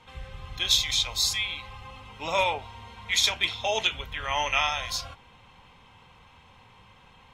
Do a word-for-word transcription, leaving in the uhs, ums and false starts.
This you shall see. Lo, you shall behold it with your own eyes.